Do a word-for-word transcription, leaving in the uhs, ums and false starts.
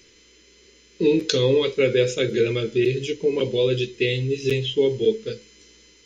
Um cão atravessa a grama verde com uma bola de tênis em sua boca.